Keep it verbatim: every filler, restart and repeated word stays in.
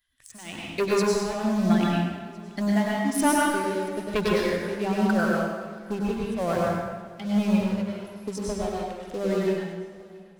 It was a warm light, and then he saw the figure of a young girl weeping for him, and knew that it was his beloved Florina.